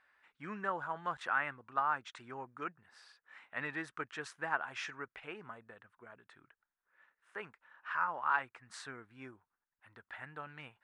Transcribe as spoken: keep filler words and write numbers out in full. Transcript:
You know how much I am obliged to your goodness, and it is but just that I should repay my debt of gratitude. Think how I can serve you, and depend on me.